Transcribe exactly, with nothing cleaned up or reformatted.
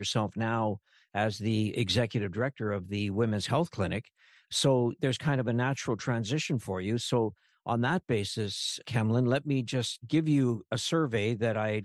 yourself now as the executive director of the Women's Health Clinic. So there's kind of a natural transition for you. So on that basis, Kemlyn, let me just give you a survey that I